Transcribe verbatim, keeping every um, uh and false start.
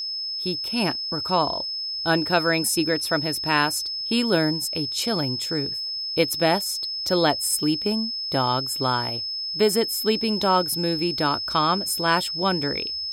He can't recall. Uncovering secrets from his past, he learns a chilling truth. It's best to let sleeping dogs lie. Visit sleeping dogs movie dot com slash Wondery